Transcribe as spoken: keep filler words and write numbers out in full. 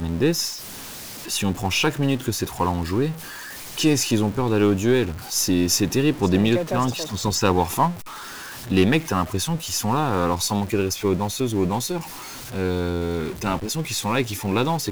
Mendes, si on prend chaque minute que ces trois-là ont joué, qu'est-ce qu'ils ont peur d'aller au duel? C'est terrible pour des milieux de terrain qui sont censés avoir faim. Les mecs, t'as l'impression qu'ils sont là, alors sans manquer de respect aux danseuses ou aux danseurs, euh, t'as l'impression qu'ils sont là et qu'ils font de la danse.